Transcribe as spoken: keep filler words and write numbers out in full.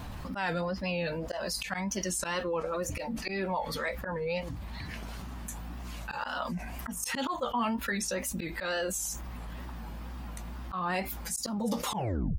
vibing with me, and I was trying to decide what I was going to do and what was right for me. And um, I settled on Priest X because I stumbled upon